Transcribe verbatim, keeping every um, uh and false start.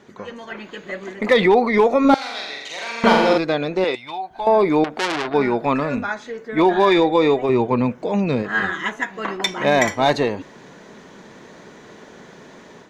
이거. 이게 먹으니까 배불러. 그러니까 요 요것만 계란은 안 넣어도 되는데 요거 요거 요거 요거는 요거 요거 요거 요거는 꼭 넣어야 돼. 아, 아삭거리고 많이. 예, 맞아요.